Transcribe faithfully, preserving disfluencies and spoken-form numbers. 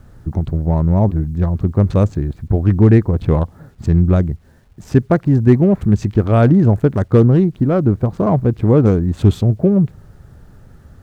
Quand on voit un noir, de dire un truc comme ça, c'est pour rigoler, quoi, tu vois. C'est une blague. C'est pas qu'il se dégonfle, mais c'est qu'il réalise, en fait, la connerie qu'il a de faire ça, en fait, tu vois. Il se sent con.